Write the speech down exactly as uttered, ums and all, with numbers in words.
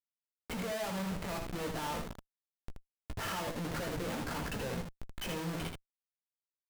Today I want to talk to you about how incredibly uncomfortable change